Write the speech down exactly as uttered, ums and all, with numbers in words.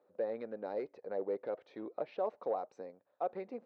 bang in the night and I wake up to a shelf collapsing. A painting